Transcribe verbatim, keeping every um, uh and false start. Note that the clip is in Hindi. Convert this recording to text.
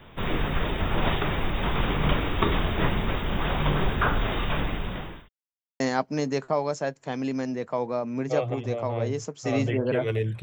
आपने देखा होगा शायद, फैमिली मैन देखा होगा, मिर्जापुर देखा होगा, ये सब सीरीज वगैरह